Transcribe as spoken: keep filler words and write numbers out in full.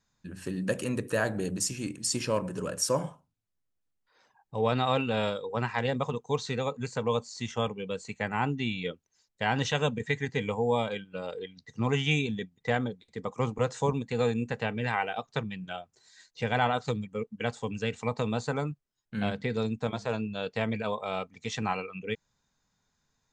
في الباك اند بتاعك بسي سي شارب دلوقتي، صح؟ هو انا قال وانا حاليا باخد الكورس لغة لسه بلغه السي شارب، بس كان عندي كان عندي شغف بفكره اللي هو ال- التكنولوجي اللي بتعمل بتبقى كروس بلاتفورم، تقدر ان انت تعملها على اكتر من شغال على اكتر من بلاتفورم زي الفلاتر مثلا. آه، امم. تقدر انت مثلا تعمل ابلكيشن على الاندرويد